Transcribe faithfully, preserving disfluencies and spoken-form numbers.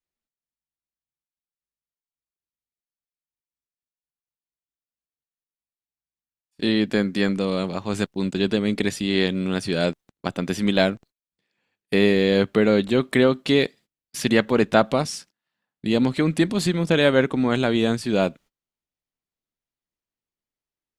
Sí, te entiendo bajo ese punto. Yo también crecí en una ciudad bastante similar, eh, pero yo creo que sería por etapas. Digamos que un tiempo sí me gustaría ver cómo es la vida en ciudad.